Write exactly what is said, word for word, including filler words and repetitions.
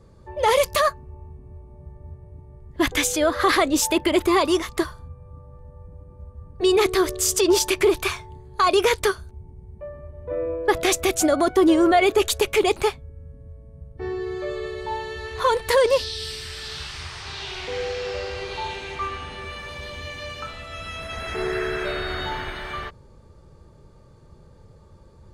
ナルト、私を母にしてくれてありがとう。湊を父にしてくれてありがとう。私たちのもとに生まれてきてくれて本当に。